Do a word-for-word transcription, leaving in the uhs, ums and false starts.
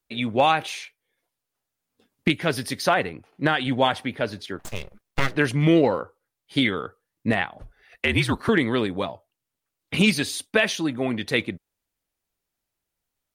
you watch because it's exciting, not you watch because it's your team. There's more here now. And he's recruiting really well. He's especially going to take